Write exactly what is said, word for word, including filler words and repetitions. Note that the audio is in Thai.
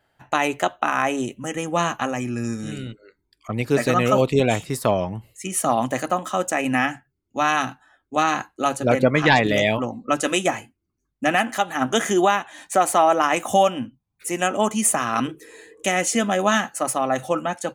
ไปก็ไปไม่ได้ว่าอะไรเลยอันนี้คือซีนาริโอที่อะไรที่สองที่สองแต่ก็ต้องเข้าใจนะว่าว่าเราจะเป็นเราจะไม่ใหญ่แล้วเราจะไม่ใหญ่ดังนั้นคำถามก็คือว่าสสหลายคนซีนาริโอที่สามแกเชื่อไหมว่าสสหลายคนมักจะ